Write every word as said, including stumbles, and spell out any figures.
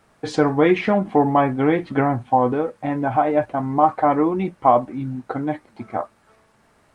Reservation for my great-grandfather and I at a macaroni pub in Connecticut.